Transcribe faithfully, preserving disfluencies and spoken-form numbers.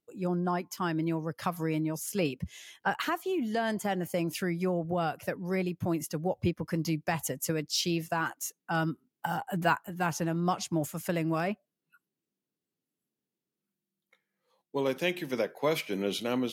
your nighttime and your recovery and your sleep. Uh, have you learned anything through your work that really points to what people can do better to achieve that, um, uh, that, that in a much more fulfilling way? Well, I thank you for that question. As an